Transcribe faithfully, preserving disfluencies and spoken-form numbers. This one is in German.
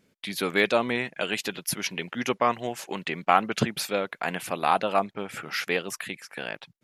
Die Sowjetarmee errichtete zwischen dem Güterbahnhof und dem Bahnbetriebswerk eine Verladerampe für schweres Kriegsgerät.